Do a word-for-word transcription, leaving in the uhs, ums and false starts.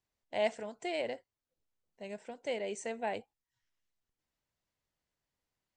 É fronteira. Pega a fronteira, aí você vai.